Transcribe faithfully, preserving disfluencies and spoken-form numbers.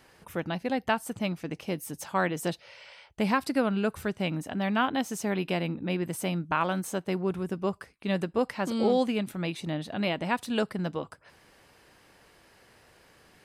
for it. And I feel like that's the thing for the kids that's hard, is that they have to go and look for things, and they're not necessarily getting maybe the same balance that they would with a book. You know, the book has mm. all the information in it, and yeah, they have to look in the book.